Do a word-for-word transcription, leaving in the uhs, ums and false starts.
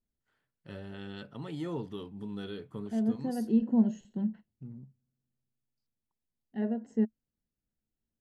Ee, ama iyi oldu bunları Evet evet, konuştuğumuz. iyi konuştun. Evet.